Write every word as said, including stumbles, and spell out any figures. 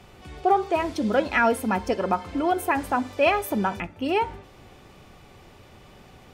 ព្រមទាំងជំរុញឲ្យសមាជិករបស់ខ្លួនសាងសង់ផ្ទះសំណង់អគារ